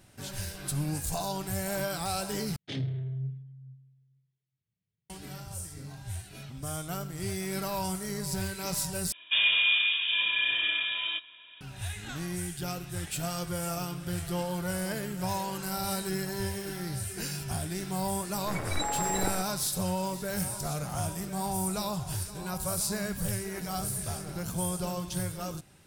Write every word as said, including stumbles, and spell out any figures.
توفاني علي منم ایرانی ز نسل می جرد کعبه هم به دور ایوان علی علی مولا کی از تو بهتر علی مولا نفس پیغمبر به خدا که قبض